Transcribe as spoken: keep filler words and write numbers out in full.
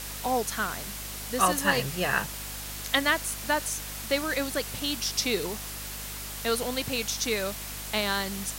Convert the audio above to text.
all time. This all is time, like, yeah. And that's, that's, they were, it was like page two. It was only page two. And